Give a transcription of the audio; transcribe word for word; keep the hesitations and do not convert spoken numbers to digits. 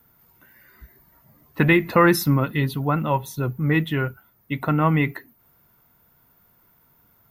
Today tourism is one of the major economic